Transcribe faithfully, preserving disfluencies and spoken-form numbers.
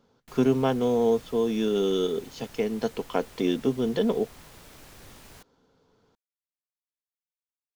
車のそういう車検だとかっていう部分での